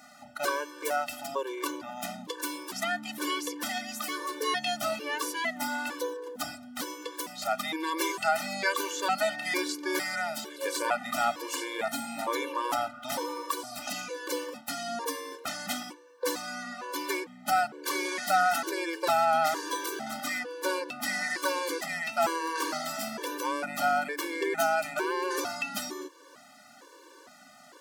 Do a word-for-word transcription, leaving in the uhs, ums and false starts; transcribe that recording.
cada morena. Já te fiz querer ser um banho de cena. Σαν να μην χανίας τους ανελκυστήρας και σαν την απουσία του νοήματος. Τίτα, τίτα, τίτα, τίτα, τίτα, τίτα, τάρι, τάρι, τάρι, τάρι.